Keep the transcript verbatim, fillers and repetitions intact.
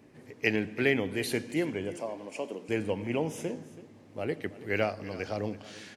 En el pleno de septiembre, ya estábamos nosotros, del dos mil once, ¿vale? Que era, nos dejaron